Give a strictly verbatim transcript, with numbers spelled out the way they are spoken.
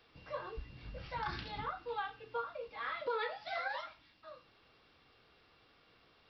Come, it's starting to get awful after Bonnie died. Bonnie died?